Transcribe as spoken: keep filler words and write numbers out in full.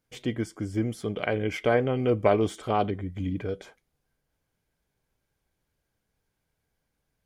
prächtiges Gesims und eine steinerne Balustrade gegliedert.